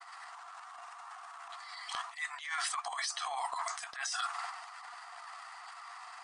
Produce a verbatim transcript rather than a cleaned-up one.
In youth, the boys talk with the desert.